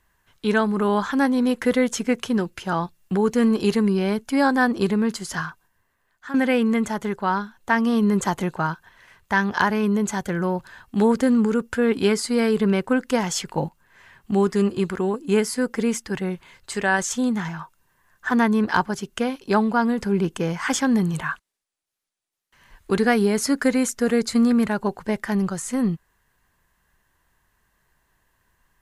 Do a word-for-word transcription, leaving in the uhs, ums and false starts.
이러므로 하나님이 그를 지극히 높여 모든 이름 위에 뛰어난 이름을 주사 하늘에 있는 자들과 땅에 있는 자들과 땅 아래에 있는 자들로 모든 무릎을 예수의 이름에 꿇게 하시고 모든 입으로 예수 그리스도를 주라 시인하여 하나님 아버지께 영광을 돌리게 하셨느니라. 우리가 예수 그리스도를 주님이라고 고백하는 것은